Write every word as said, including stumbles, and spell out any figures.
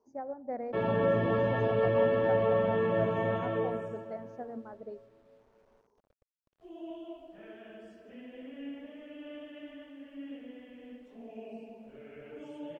licenciado en Derecho y Ciencias Económicas por la Universidad Complutense de Madrid.